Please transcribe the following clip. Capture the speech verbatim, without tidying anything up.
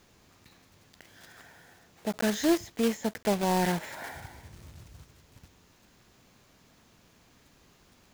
покажи список товаров